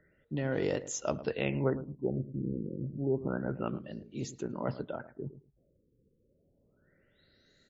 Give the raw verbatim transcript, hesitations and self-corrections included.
Narrates of the Anglican Communion, Lutheranism, and Eastern Orthodoxy.